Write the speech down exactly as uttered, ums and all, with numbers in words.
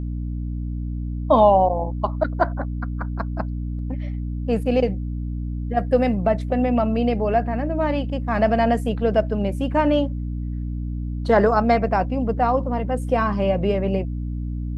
ओ इसीलिए जब तुम्हें बचपन में मम्मी ने बोला था ना तुम्हारी कि खाना बनाना सीख लो, तब तुमने सीखा नहीं। चलो अब मैं बताती हूँ, बताओ तुम्हारे पास क्या है अभी अवेलेबल।